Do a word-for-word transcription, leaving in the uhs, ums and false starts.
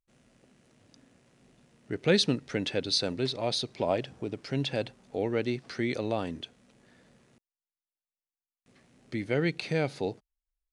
Replacement printhead assemblies are supplied with a printhead already pre-aligned. Be very careful